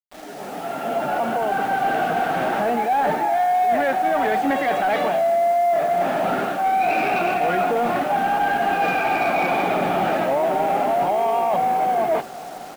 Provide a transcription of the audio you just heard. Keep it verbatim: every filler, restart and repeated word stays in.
다현이가 이후에 수영을 열심히 했으니까 잘할 거야.